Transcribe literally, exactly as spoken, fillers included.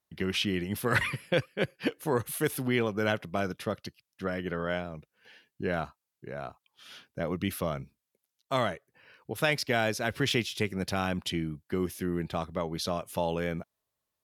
negotiating for for a fifth wheel and then have to buy the truck to drag it around. Yeah, yeah, that would be fun. All right. Well, thanks, guys. I appreciate you taking the time to go through and talk about what we saw at Fall In.